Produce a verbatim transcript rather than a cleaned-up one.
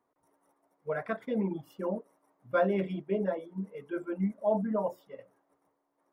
Pour la quatrième émission, Valérie Benaïm est devenue ambulancière.